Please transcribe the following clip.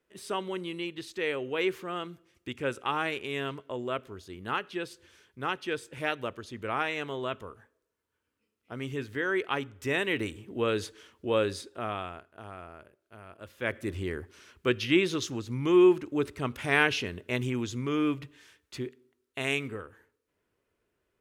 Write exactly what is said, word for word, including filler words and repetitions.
someone you need to stay away from because I am a leprosy. Not just, not just had leprosy, but I am a leper. I mean, his very identity was, was uh, uh, uh, affected here. But Jesus was moved with compassion, and he was moved to anger.